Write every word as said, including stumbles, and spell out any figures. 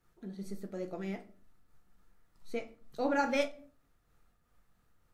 No sé si se puede comer. Sí, obra de